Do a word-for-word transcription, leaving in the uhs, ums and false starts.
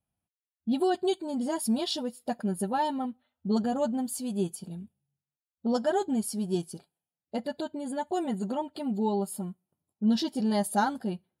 Его отнюдь нельзя смешивать с так называемым благородным свидетелем. Благородный свидетель – это тот незнакомец с громким голосом, внушительной осанкой,